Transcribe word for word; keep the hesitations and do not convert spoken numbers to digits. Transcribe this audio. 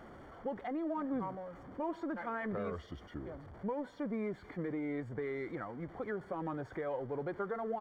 Look, anyone who's, most of the time, these, yeah, most of these committees, they, you know, you put your thumb on the scale a little bit, they're going to want